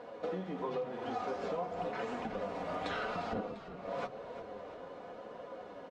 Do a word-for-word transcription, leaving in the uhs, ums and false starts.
Quindi con la registrazione